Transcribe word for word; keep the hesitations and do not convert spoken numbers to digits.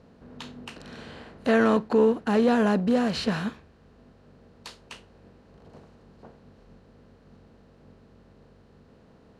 ẹranko ayárabíàṣá.